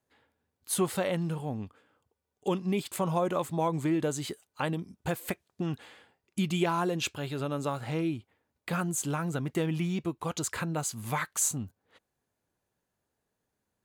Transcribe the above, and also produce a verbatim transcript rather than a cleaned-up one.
zur Veränderung und nicht von heute auf morgen will, dass ich einem perfekten Ideal entspreche, sondern sagt, hey, ganz langsam, mit der Liebe Gottes kann das wachsen.